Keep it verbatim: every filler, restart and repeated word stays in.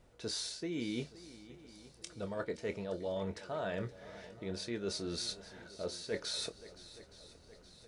to see the market taking a long time. You can see this is a six